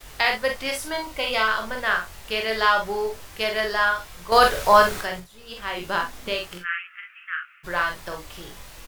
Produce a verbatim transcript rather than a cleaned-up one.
Advertisement ꯀꯌꯥ ꯑꯃꯅ ꯀꯦꯔꯂꯥꯕꯨ Kerala God ꯑꯣꯟ country ꯍꯥꯏꯕ ꯇꯦꯒꯂꯥꯏꯟ ꯑꯁꯤꯅ ꯕ꯭ꯔꯥꯟꯗ ꯇꯧꯈꯤ꯫